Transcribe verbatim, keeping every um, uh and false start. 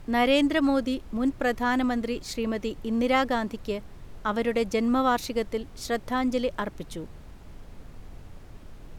നരേന്ദ്രമോദി മുൻ പ്രധാനമന്ത്രി ശ്രീമതി ഇന്ദിരാഗാന്ധിക്ക് അവരുടെ ജന്മവാർഷികത്തിൽ ശ്രദ്ധാഞ്ജലി അർപ്പിച്ചു.